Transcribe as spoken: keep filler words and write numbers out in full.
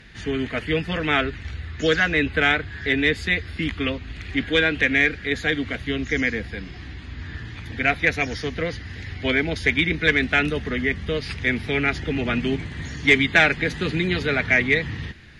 su educación formal, puedan entrar en ese ciclo y puedan tener esa educación que merecen. Gracias a vosotros podemos seguir implementando proyectos en zonas como Bandung y evitar que estos niños de la calle